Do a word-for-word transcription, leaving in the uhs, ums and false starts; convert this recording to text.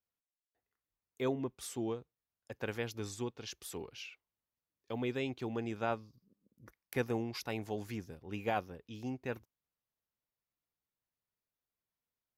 é uma pessoa através das outras pessoas. É uma ideia em que a humanidade de cada um está envolvida, ligada e interdependente.